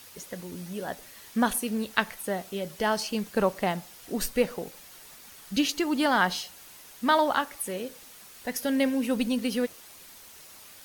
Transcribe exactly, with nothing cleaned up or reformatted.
s tebou sdílet. Masivní akce je dalším krokem k úspěchu. Když ty uděláš malou akci, tak to nemůžou být nikdy život.